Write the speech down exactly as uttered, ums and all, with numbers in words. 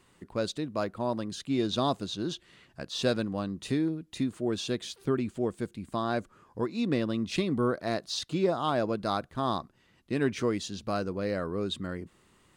Requested by calling Skia's offices at seven one two, two four six, three four five five or emailing chamber at skia iowa dot com. Dinner choices, by the way, are rosemary